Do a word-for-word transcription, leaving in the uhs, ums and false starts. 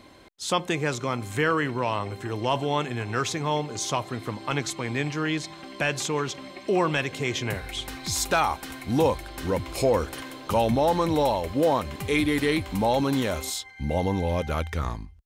Something has gone very wrong if your loved one in a nursing home is suffering from unexplained injuries, bed sores, or medication errors. Stop, look, report. Call Malman Law, one eight eight eight, Malman Yes, Malman Law dot com.